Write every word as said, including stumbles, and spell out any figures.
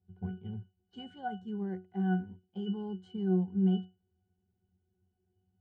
point you. Do you feel like you were um, able to make